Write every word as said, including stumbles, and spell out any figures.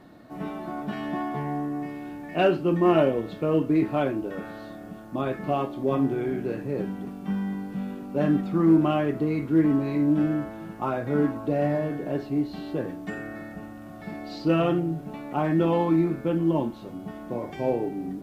As the miles fell behind us, my thoughts wandered ahead. Then through my daydreaming, I heard Dad as he said, "Son, I know you've been lonesome for home